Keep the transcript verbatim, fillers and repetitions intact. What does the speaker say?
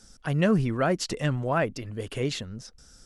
I know he writes to M. White in Vacations.